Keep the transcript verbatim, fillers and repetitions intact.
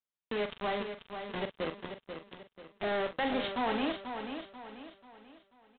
بلش هوني